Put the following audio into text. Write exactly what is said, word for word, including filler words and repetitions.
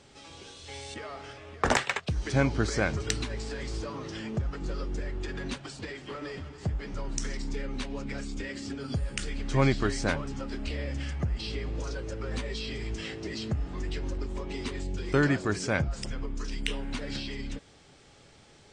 ten percent. twenty percent. thirty percent.